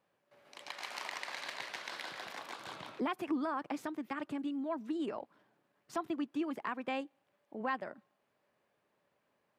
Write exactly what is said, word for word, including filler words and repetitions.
Let's take a look at something that can be more real, something we deal with every day, weather.